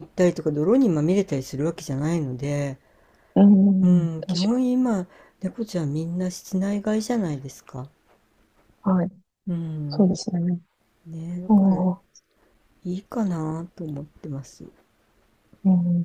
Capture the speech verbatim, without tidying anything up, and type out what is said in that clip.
たりとか泥にまみれたりするわけじゃないので、うん、うん、基確本今、猫ちゃんみんな室内飼いじゃないですか。かに。はい。うん。そうですよね。ね、だからおー、いいかなと思ってます。うん。